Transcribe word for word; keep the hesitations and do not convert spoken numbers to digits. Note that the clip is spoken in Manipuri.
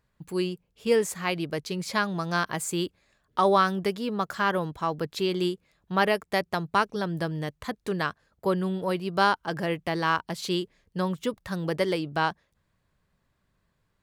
ꯄꯨꯏ ꯍꯤꯜꯁ ꯍꯥꯏꯔꯤꯕ ꯆꯤꯡꯁꯥꯡ ꯃꯉꯥ ꯑꯁꯤ ꯑꯋꯥꯡꯗꯒꯤ ꯃꯈꯥꯔꯣꯝ ꯐꯥꯎꯕ ꯆꯦꯜꯂꯤ, ꯃꯔꯛꯇ ꯇꯝꯄꯥꯛ ꯂꯝꯗꯝꯅ ꯊꯠꯇꯨꯅ ꯀꯣꯅꯨꯡ ꯑꯣꯏꯔꯤꯕ ꯑꯒꯔꯇꯂꯥ ꯑꯁꯤ ꯅꯣꯡꯆꯨꯞ ꯊꯪꯕꯗ ꯂꯩꯕ